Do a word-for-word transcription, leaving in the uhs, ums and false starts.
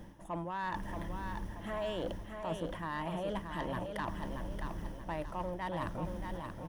ความว่าความว่าให้ต่อสุดท้ายให้หันหลังกลับหันหลังกลับไปกล้องด้านหลังด้านหลัง